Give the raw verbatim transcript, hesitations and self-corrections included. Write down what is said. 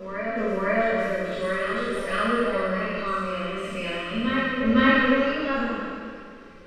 Memorial is a memorial to founded or late upon the family. In my, in my